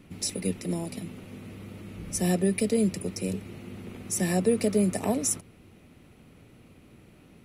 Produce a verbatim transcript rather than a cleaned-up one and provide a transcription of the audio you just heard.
slog ut i magen. Så här brukade det inte gå till. Så här brukade det inte alls.